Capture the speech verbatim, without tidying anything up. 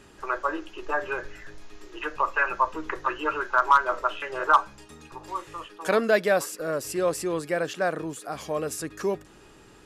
На политике также идет постоянно попытка поддерживать нормальные отношения Запада. Qrimdagi siyosiy o'zgarishlar rus aholisi ko'p